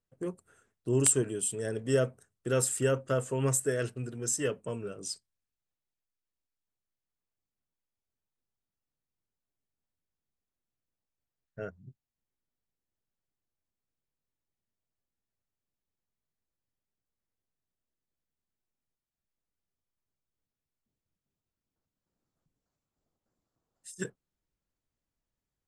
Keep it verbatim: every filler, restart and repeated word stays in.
Yok. Doğru söylüyorsun. Yani bir yap, biraz fiyat performans değerlendirmesi yapmam lazım. Ha, işte